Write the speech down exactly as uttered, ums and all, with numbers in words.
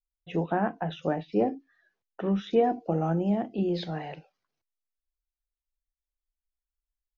jugar a Suècia, Rússia, Polònia i Israel.